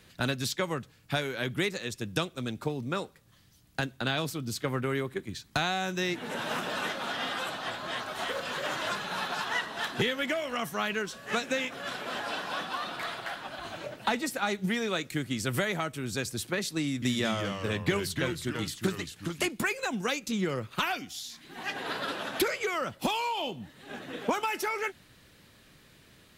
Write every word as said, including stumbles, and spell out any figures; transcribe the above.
And I discovered how, how great it is to dunk them in cold milk. And, and I also discovered Oreo cookies. And they... Here we go, Rough Riders. But they... I just, I really like cookies. They're very hard to resist, especially the, uh, the, uh, the Girl Scout cookies. Because they, they bring them right to your house. To your home. Where are my children?